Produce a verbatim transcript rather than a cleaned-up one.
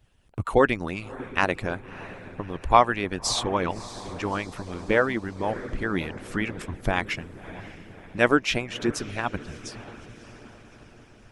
Accordingly, Attica, from the poverty of its soil, enjoying from a very remote period freedom from faction, never changed its inhabitants.